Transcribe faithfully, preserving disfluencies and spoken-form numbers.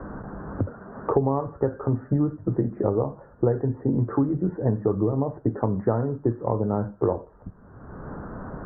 Commands get confused with each other, latency increases, and your grammars become giant disorganized blobs.